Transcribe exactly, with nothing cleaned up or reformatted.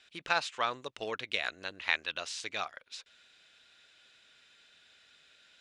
He passed round the port again and handed us cigars.